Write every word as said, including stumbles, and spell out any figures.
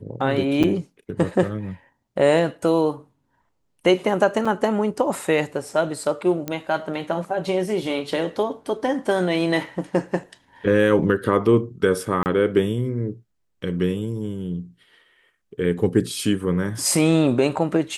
Olha que, Aí, que bacana. é, tô. Tem, tem- tá tendo até muita oferta, sabe? Só que o mercado também tá um bocadinho exigente. Aí eu tô, tô tentando aí, né? É, o mercado dessa área é bem, é bem é, competitivo, né? Sim, bem competitivo.